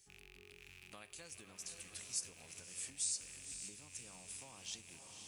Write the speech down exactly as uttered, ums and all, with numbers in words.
Dans la classe de l'institutrice Laurence Dreyfus, les vingt et un enfants âgés de